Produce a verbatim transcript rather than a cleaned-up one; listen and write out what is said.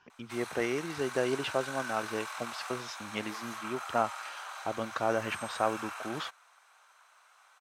envia para eles, e daí eles fazem uma análise. É como se fosse assim, eles enviam para a bancada responsável do curso